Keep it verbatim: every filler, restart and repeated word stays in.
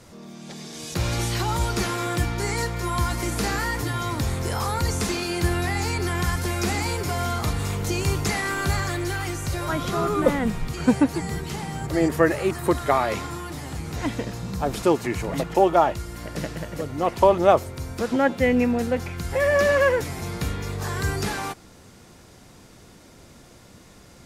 My short man. I mean, for an eight foot guy, I'm still too short. I'm a tall guy, but not tall enough. But not anymore, look.